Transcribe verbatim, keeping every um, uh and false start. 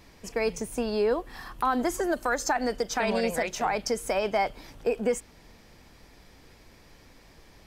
It's great to see you. Um, this isn't the first time that the Chinese morning, have Rachel. tried to say that it, this